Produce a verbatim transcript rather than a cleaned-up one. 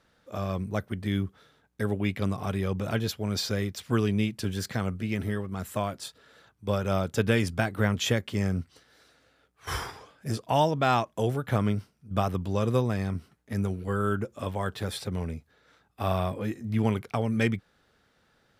um, like we do every week on the audio, but I just want to say it's really neat to just kind of be in here with my thoughts. But uh, today's background check-in is all about overcoming by the blood of the Lamb and the word of our testimony. Uh, you want to? I want maybe